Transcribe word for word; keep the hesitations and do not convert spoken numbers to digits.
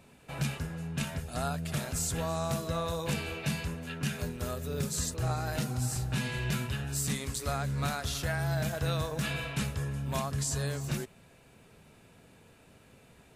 I can't swallow another slice. Seems like my shadow marks every